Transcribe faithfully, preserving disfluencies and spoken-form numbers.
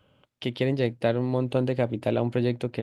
que quiere inyectar un montón de capital a un proyecto que